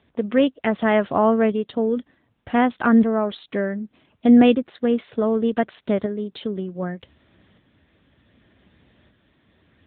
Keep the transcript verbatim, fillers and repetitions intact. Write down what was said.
The brig, as I have already told, passed under our stern and made its way slowly but steadily to leeward.